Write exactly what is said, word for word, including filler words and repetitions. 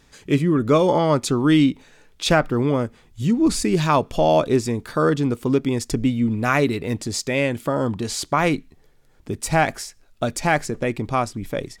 If you were to go on to read chapter one, you will see how Paul is encouraging the Philippians to be united and to stand firm despite the tax attacks that they can possibly face.